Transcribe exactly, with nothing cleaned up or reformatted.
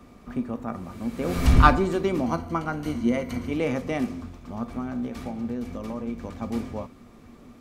মানসিকতাৰ মানুহ তেওঁ আজি যদি মহাত্মা গান্ধী জীয়াই থাকিলেহেঁতেন মহাত্মা গান্ধীয়ে কংগ্ৰেছ দলৰ এই কথাবোৰ কোৱা